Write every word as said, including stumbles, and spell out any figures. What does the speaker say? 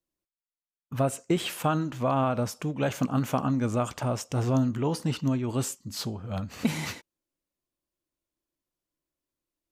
Was ich fand, war, dass du gleich von Anfang an gesagt hast, da sollen bloß nicht nur Juristen zuhören.